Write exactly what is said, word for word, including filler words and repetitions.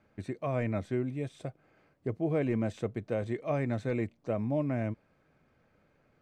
pitäisi aina syljessä ja puhelimessa pitäisi aina selittää moneen